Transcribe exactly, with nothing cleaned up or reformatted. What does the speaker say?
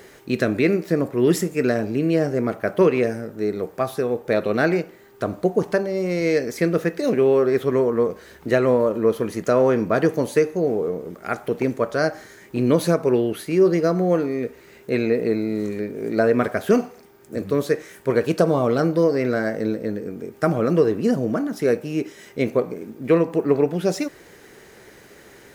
y también se nos produce que las líneas demarcatorias de los pasos peatonales tampoco están eh, siendo efectivos. Yo eso lo, lo, ya lo, lo he solicitado en varios consejos, harto tiempo atrás, y no se ha producido, digamos, el, el, el, la demarcación. Entonces, porque aquí estamos hablando de la, el, el, estamos hablando de vidas humanas, y aquí en, yo lo, lo propuse así.